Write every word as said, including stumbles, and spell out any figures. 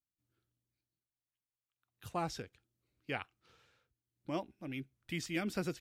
Classic. Yeah. Well, I mean, T C M says it's